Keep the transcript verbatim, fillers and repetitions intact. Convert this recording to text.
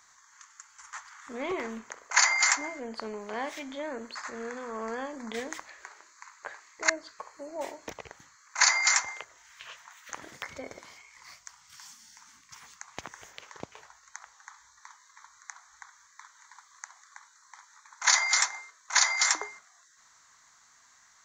Man, I'm having some wacky jumps, and then all that jump. That's cool. Okay.